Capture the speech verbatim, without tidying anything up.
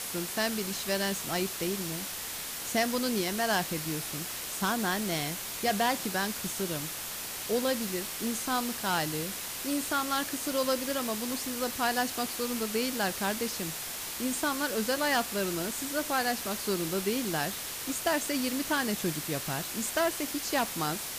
Sen bir işverensin, ayıp değil mi? Sen bunu niye merak ediyorsun? Sana ne? Ya belki ben kısırım. Olabilir, insanlık hali. İnsanlar kısır olabilir ama bunu sizle paylaşmak zorunda değiller kardeşim. İnsanlar özel hayatlarını sizle paylaşmak zorunda değiller. İsterse yirmi tane çocuk yapar, isterse hiç yapmaz.